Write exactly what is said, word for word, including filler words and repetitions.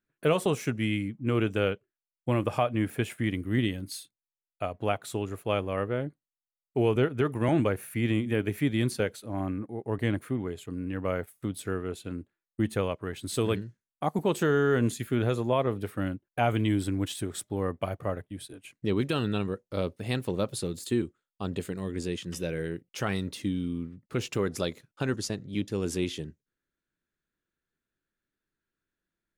It also should be noted that one of the hot new fish feed ingredients, uh, black soldier fly larvae, well, they're they're grown by feeding. They, they feed the insects on o- organic food waste from nearby food service and retail operations. So, like mm-hmm. aquaculture and seafood has a lot of different avenues in which to explore byproduct usage. Yeah, we've done a number, uh, a handful of episodes too on different organizations that are trying to push towards like one hundred percent utilization.